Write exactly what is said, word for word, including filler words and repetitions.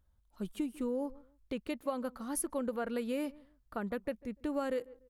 அய்யய்யோ, டிக்கெட் வாங்க காசு கொண்டு வரலையே, கண்டக்டர் திட்டுவாரு.